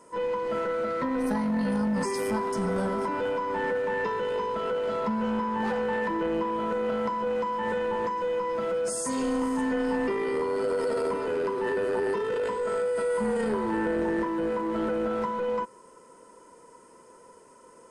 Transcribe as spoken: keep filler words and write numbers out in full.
Find me almost fucked in love.